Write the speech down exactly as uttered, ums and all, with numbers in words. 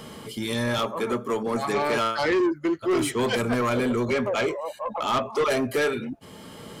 किए हैं, आपके तो प्रोमोट देखे, बिल्कुल शो करने वाले लोग हैं भाई, आप तो एंकर